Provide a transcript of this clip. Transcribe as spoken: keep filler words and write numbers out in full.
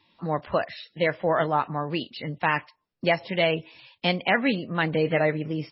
more push, therefore a lot more reach. In fact, yesterday and every Monday that I release